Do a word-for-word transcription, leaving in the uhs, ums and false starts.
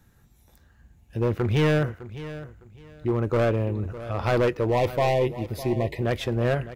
And then from here, from here, you want to go ahead and uh, highlight the Wi-Fi. You can see my connection there.